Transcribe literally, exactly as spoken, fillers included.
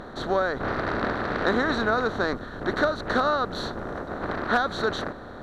this way. And here's another thing, because cubs have such